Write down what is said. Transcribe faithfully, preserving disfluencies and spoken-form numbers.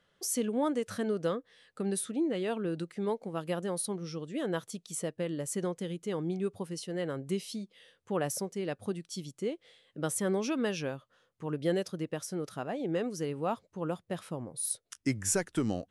C'est loin d'être anodin, comme le souligne d'ailleurs le document qu'on va regarder ensemble aujourd'hui, un article qui s'appelle « La sédentarité en milieu professionnel, un défi pour la santé et la productivité ». Eh ben, c'est un enjeu majeur pour le bien-être des personnes au travail et même, vous allez voir, pour leur performance. Exactement.